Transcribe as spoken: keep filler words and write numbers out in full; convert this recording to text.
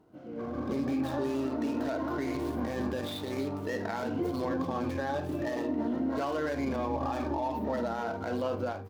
in between the cut crease and the shades. It adds more contrast, and y'all already know I'm all for that. I love that.